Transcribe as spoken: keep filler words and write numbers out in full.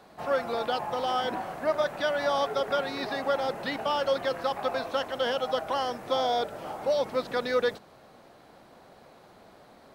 For England at the line, River Kerryog, the very easy winner. Deep Idol gets up to be second ahead of the Clown third. Fourth was Canute.